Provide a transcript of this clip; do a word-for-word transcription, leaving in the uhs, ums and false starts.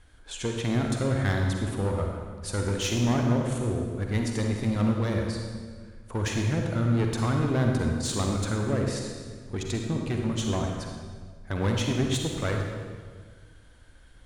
stretching out her hands before her so that she might not fall against anything unawares, for she had only a tiny lantern slung at her waist, which did not give much light, and when she reached the place,